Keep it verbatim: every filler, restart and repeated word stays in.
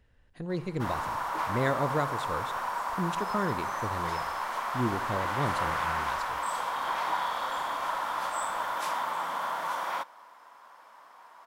Henry Higginbotham, Mayor of Raffleshurst, and Mister Carnegie with Henriette. You will call at once on the Ironmaster.